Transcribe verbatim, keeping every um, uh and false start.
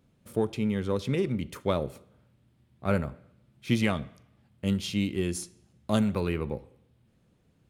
fourteen years old. She may even be twelve. I don't know. She's young, and she is unbelievable.